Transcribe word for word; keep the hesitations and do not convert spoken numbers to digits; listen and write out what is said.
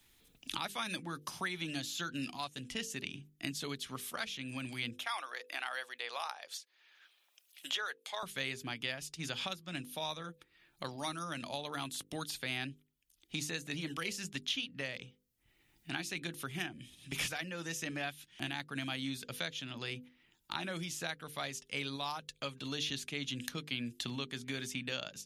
I find that we're craving a certain authenticity, and so it's refreshing when we encounter it in our everyday lives. Jarrett Parfait is my guest. He's a husband and father, a runner, and all-around sports fan. He says that he embraces the cheat day, and I say good for him, because I know this M F, an acronym I use affectionately. I know he sacrificed a lot of delicious Cajun cooking to look as good as he does.